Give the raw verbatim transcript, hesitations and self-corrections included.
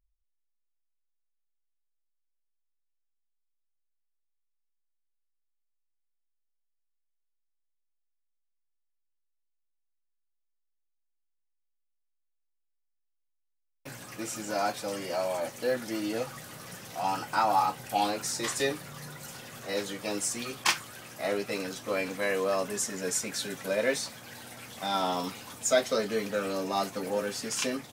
This is actually our third video on our aquaponics system. As you can see, everything is going very well. This is a six week lettuce. Um, it's actually doing very well, like the water system.